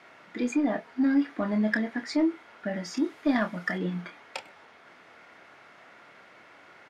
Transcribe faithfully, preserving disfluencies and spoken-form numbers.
Electricidad no disponen de calefacción, pero sí de agua caliente.